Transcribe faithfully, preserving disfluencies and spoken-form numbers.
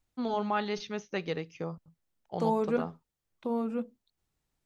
normalleşmesi de gerekiyor o Doğru. noktada. Doğru.